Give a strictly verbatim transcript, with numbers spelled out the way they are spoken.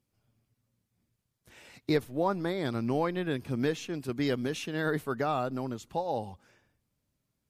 If one man anointed and commissioned to be a missionary for God, known as Paul,